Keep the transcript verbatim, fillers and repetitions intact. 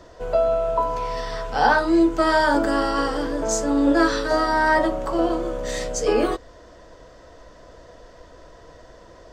Ang pag-asang nahanap ko sa iyong